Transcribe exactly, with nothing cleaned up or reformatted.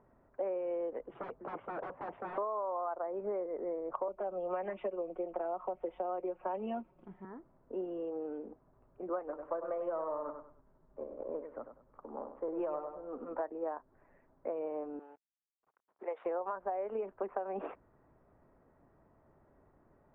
Eh, o sea, llegó a raíz de, de Jota, mi manager, con quien trabajo hace ya varios años. Ajá. Y, y bueno, fue medio eh, eso, como se dio en realidad. Eh, le llegó más a él y después a mí.